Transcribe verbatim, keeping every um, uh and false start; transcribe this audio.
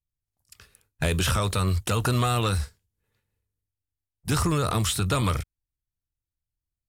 Hij beschouwt dan telkenmale de groene Amsterdammer.